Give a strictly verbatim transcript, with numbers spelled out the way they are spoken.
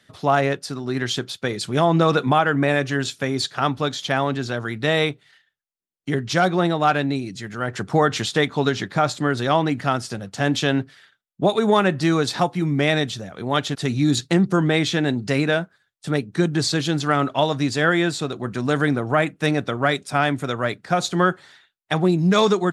apply it to the leadership space. We all know that modern managers face complex challenges every day. You're juggling a lot of needs. Your direct reports, your stakeholders, your customers, they all need constant attention. What we want to do is help you manage that. We want you to use information and data to make good decisions around all of these areas so that we're delivering the right thing at the right time for the right customer. And we know that we're